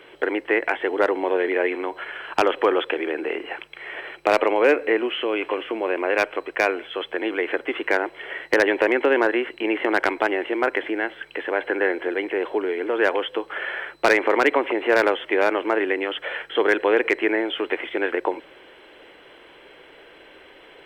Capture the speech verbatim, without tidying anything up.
permite asegurar un modo de vida digno a los pueblos que viven de ella. Para promover el uso y consumo de madera tropical sostenible y certificada, el Ayuntamiento de Madrid inicia una campaña en cien marquesinas que se va a extender entre el veinte de julio y el dos de agosto para informar y concienciar a los ciudadanos madrileños sobre el poder que tienen sus decisiones de compra.